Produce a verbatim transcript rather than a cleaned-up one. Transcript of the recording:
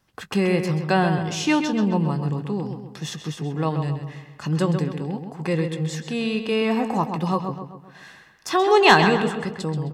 그렇게 잠깐 쉬어주는 것만으로도 불쑥불쑥 올라오는 감정들도 고개를 좀 숙이게 할 것 같기도 하고, 창문이 아니어도 좋겠죠. 뭐